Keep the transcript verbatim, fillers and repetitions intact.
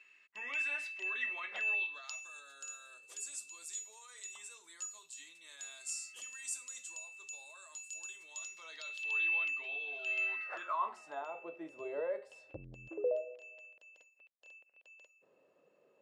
Who is this forty-one-year-old rapper? This is Blizzy Boy, and he's a lyrical genius. He recently dropped the bar, I'm forty-one, but I got forty-one gold. Did Onk snap with these lyrics?